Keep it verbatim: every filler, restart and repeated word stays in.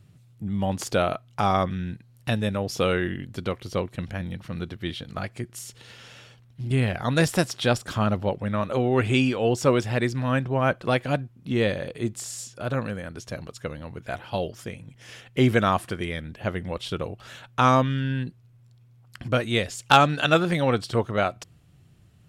monster, um, and then also the Doctor's old companion from The Division. Like, it's... Yeah, unless that's just kind of what went on. Or he also has had his mind wiped. Like, I, yeah, it's... I don't really understand what's going on with that whole thing, even after the end, having watched it all. Um, but yes, um, another thing I wanted to talk about